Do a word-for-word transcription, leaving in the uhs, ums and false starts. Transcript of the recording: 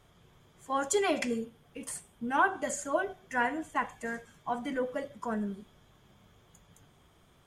Fortunately, it's not the sole driving factor of the local economy.